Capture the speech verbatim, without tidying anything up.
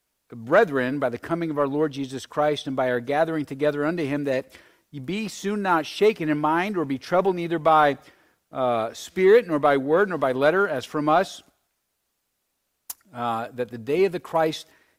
Brethren, by the coming of our Lord Jesus Christ and by our gathering together unto him, that ye be soon not shaken in mind, or be troubled neither by uh, spirit, nor by word, nor by letter, as from us, uh, that the day of the Christ